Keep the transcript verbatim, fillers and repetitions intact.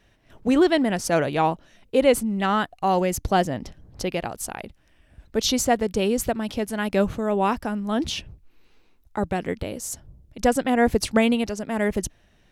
We live in Minnesota, y'all. It is not always pleasant to get outside. But she said the days that my kids and I go for a walk on lunch are better days. It doesn't matter if it's raining. It doesn't matter if it's